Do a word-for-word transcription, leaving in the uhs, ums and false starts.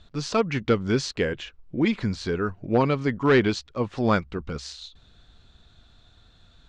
The subject of this sketch we consider one of the greatest of philanthropists.